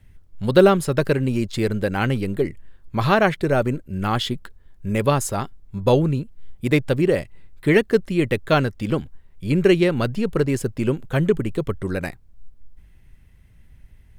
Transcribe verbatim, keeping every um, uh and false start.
முதலாம் சதகர்ணியைச் சேர்ந்த நாணயங்கள் மகாராஷ்டிராவின் நாஷிக், நெவாசா, பௌனி, இதைத் தவிர கிழக்கத்திய டெக்காணத்திலும் இன்றைய மத்தியப் பிரதேசத்திலும் கண்டுபிடிக்கப்பட்டுள்ளன.